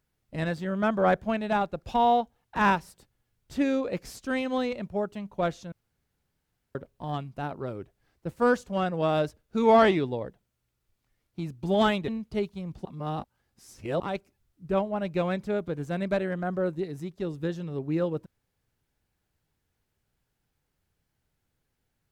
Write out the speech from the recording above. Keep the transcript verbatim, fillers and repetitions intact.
And as you remember, I pointed out that Paul asked two extremely important questions on that road. The first one was, who are you, Lord? He's blinded, taking pl- I don't want to go into it, but does anybody remember the Ezekiel's vision of the wheel with